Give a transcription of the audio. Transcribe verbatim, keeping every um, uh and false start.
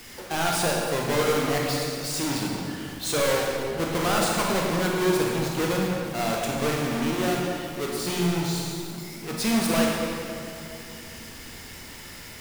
asset for voting next season. So with the last couple of interviews that he's given uh, to breaking media, it seems it seems like